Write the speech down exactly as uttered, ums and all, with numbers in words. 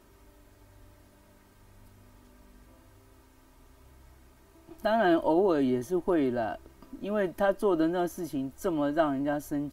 当然偶尔也是会啦，因为他做的那事情这么让人家生气。